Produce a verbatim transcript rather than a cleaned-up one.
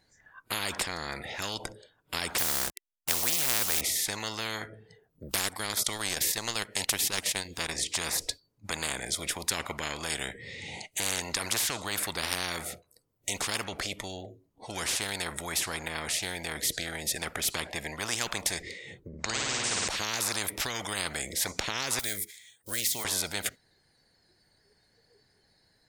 icon, health icon. And we have a similar background story, a similar intersection that is just bananas, which we'll talk about later. And I'm just so grateful to have incredible people who are sharing their voice right now, sharing their experience and their perspective, and really helping to bring in some positive programming, some positive resources of information.